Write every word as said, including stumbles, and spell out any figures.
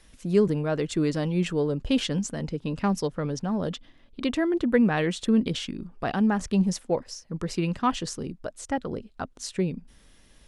Yielding rather to his unusual impatience than taking counsel from his knowledge, he determined to bring matters to an issue by unmasking his force and proceeding cautiously but steadily up the stream.